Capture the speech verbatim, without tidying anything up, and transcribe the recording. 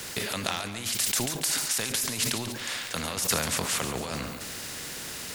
er nicht tut, selbst nicht tut, dann hast du einfach verloren.